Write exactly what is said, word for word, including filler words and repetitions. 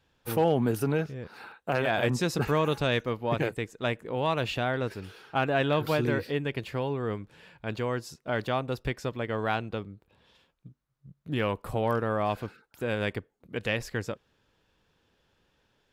foam, isn't it? Yeah, and, yeah and, it's just a prototype of what yeah. he thinks. Like, what a charlatan! And I love Absolutely. when they're in the control room and George or John just picks up like a random, you know, corner off of uh, like a, a desk or something.